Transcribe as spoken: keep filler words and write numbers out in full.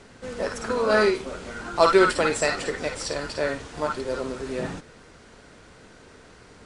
That's cool, eh? I'll do a twenty cent trick next turn too. Might do that on the video.